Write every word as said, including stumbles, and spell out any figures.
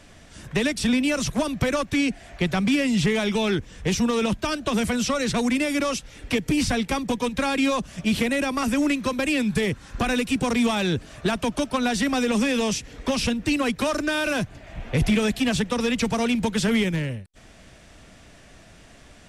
del ex Liniers Juan Perotti, que también llega al gol. Es uno de los tantos defensores aurinegros que pisa el campo contrario y genera más de un inconveniente para el equipo rival. La tocó con la yema de los dedos Cosentino, y córner. Es tiro de esquina, sector derecho para Olimpo que se viene.